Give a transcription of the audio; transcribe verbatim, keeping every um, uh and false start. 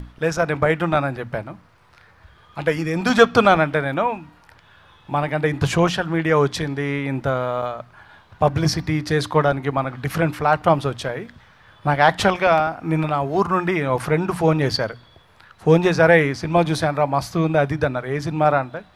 లేదు సార్ నేను బయట ఉన్నానని చెప్పాను. అంటే ఇది ఎందుకు చెప్తున్నానంటే, నేను మనకంటే ఇంత సోషల్ మీడియా వచ్చింది, ఇంత పబ్లిసిటీ చేసుకోవడానికి మనకు డిఫరెంట్ ప్లాట్ఫామ్స్ వచ్చాయి. నాకు యాక్చువల్గా నిన్న నా ఊరు నుండి ఒక ఫ్రెండ్ ఫోన్ చేశారు. ఫోన్ చేశారే, ఈ సినిమా చూశాను రా, మస్తు ఉంది అది ఇది అన్నారు. ఏ సినిమా రా అంటే,